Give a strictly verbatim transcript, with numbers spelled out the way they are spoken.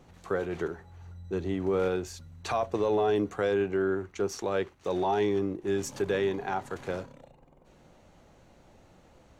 predator, that he was top-of-the-line predator, just like the lion is today in Africa.